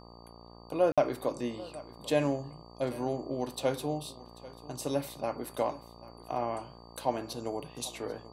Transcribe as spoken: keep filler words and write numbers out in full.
Below that we've got the general overall order totals, and to the left of that we've got our comment and order history.